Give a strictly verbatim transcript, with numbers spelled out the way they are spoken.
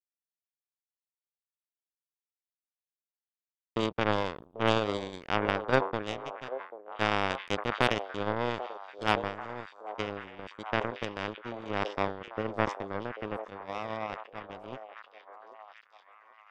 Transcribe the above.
Sí, pero bueno, y hablando de polémica, o sea, ¿qué te pareció la mano que no quitaron penalti a favor del Barcelona que le pegaba a Tchouaméni?